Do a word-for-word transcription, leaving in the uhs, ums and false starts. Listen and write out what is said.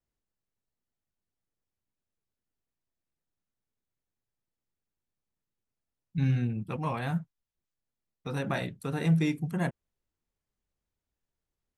Ừ, đúng rồi á. Tôi thấy vậy, tôi thấy em vê cũng rất là